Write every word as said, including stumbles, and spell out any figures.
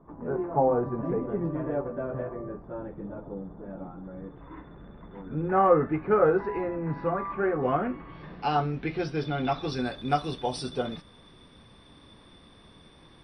That's collars and sequins. You can even do that without having the Sonic and Knuckles add-on, right? No, because in Sonic three alone, um, because there's no Knuckles in it, Knuckles bosses don't